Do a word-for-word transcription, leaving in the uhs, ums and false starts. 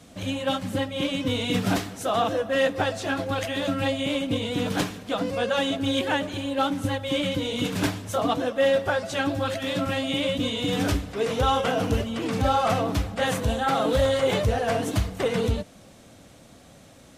ایران زمینیم صاحب پرچم و غیرینیم جان فدای میهن ایران زمینیم صاحب پرچم و غیرینیم وریا و وریا دست ناوی دست